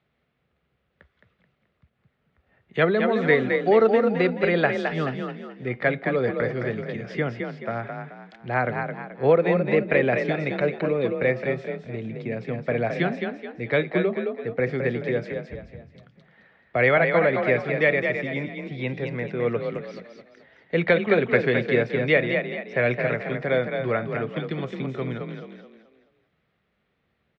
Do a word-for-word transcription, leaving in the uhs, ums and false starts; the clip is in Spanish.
Y hablemos del orden de prelación de cálculo de precios de liquidación. Está largo. Orden de prelación de cálculo de precios de liquidación. Prelación de cálculo de precios de liquidación. Para llevar a cabo la liquidación diaria se siguen siguientes metodologías. El cálculo del precio de liquidación diaria será el que resultará durante los últimos cinco minutos.